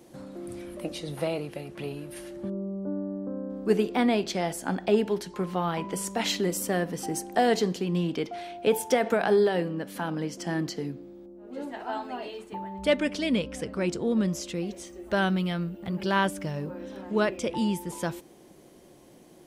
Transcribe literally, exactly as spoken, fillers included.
I think she's very, very brave. With the N H S unable to provide the specialist services urgently needed, it's Deborah alone that families turn to. Deborah clinics at Great Ormond Street, Birmingham and Glasgow work to ease the suffering.